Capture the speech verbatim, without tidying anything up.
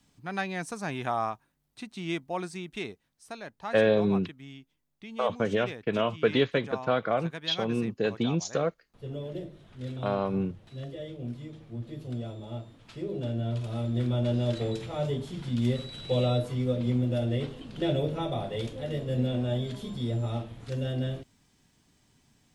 နှစ်နိုင်ငံဆက်ဆံရေးဟာချစ်ကြည်ရေး policy အဖြစ်ဆက်လက်ထားရှိသွားမှာဖြစ်ပြီးတည်ငြိမ်မှုရှိတဲ့ genau bei dir fängt der Tag an schon der Dienstag ähm